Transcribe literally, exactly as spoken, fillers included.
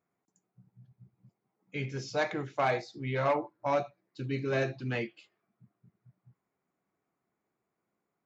It's a sacrifice we all ought to be glad to make.